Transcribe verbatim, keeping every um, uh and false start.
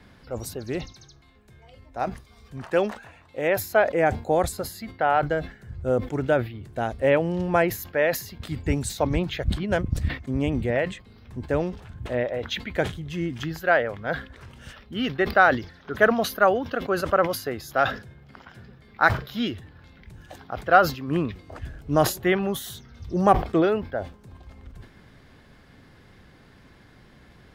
para você ver, tá? Então, essa é a corça citada uh, por Davi, tá? É uma espécie que tem somente aqui, né, em En-Gedi, então é, é típica aqui de, de Israel, né? E detalhe, eu quero mostrar outra coisa para vocês, tá? Aqui, atrás de mim, nós temos uma planta